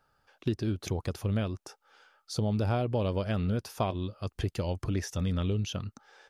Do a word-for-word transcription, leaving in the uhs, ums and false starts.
Lite uttråkat formellt. Som om det här bara var ännu ett fall att pricka av på listan innan lunchen.